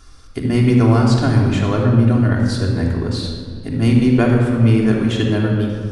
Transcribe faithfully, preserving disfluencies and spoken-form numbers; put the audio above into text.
"It may be the last time we shall ever meet on Earth," said Nicholas. "It may be better for me that we should never meet."